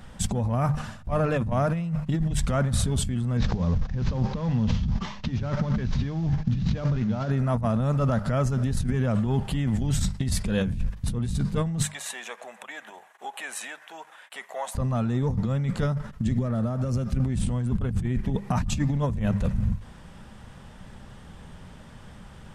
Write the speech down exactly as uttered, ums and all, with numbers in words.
escolar para levarem e buscarem seus filhos na escola. Ressaltamos que já aconteceu de se abrigarem na varanda da casa desse vereador que vos escreve. Solicitamos que seja cumprido o quesito que consta na Lei Orgânica de Guarará das atribuições do prefeito, artigo noventa.